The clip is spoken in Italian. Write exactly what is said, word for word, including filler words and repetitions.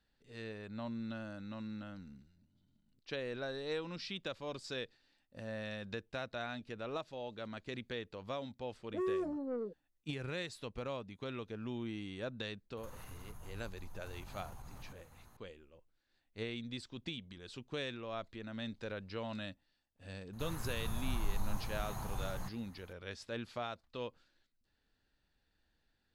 eh, non, non cioè la, è un'uscita forse eh, dettata anche dalla foga, ma che ripeto va un po' fuori tema. Il resto però di quello che lui ha detto è, è la verità dei fatti, cioè è quello, è indiscutibile, su quello ha pienamente ragione eh, Donzelli e non c'è altro da aggiungere. Resta il fatto